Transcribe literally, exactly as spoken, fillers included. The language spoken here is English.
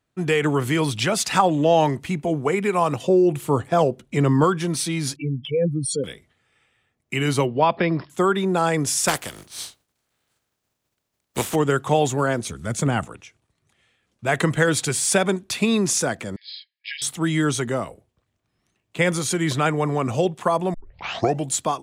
Data reveals just how long people waited on hold for help in emergencies in Kansas City. It is a whopping thirty-nine seconds before their calls were answered. That's an average. That compares to seventeen seconds just three years ago. Kansas City's nine one one hold problem troubled spot